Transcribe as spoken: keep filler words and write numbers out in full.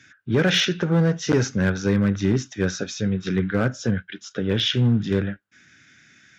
Я рассчитываю на тесное взаимодействие со всеми делегациями в предстоящей неделе.